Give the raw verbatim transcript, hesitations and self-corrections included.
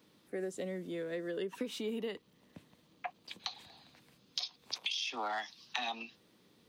for this interview. I really appreciate it. Sure. Um,